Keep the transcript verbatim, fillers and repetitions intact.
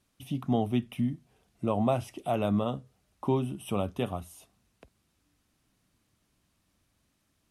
Magnifiquement vêtus, leurs masques à la main, causent sur la terrasse.